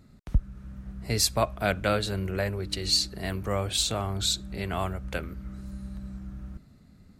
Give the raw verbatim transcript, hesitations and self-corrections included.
He spoke a dozen languages and wrote songs in all of them.